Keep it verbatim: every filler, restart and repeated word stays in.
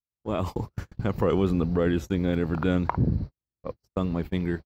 Wow, that probably wasn't the brightest thing I'd ever done. Oh, stung my finger.